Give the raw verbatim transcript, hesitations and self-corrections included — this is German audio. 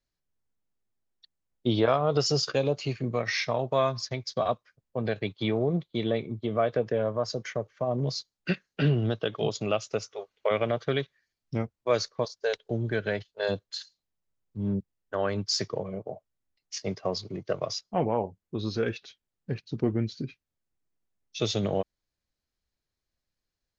Ja, das ist relativ überschaubar. Es hängt zwar ab von der Region, je, läng- je weiter der Wassertruck fahren muss, mit der großen Last, desto teurer natürlich. Ja. Aber es kostet umgerechnet hm, neunzig Euro. zehntausend Liter Wasser. Oh wow, das ist ja echt, echt super günstig. Das ist in Ordnung.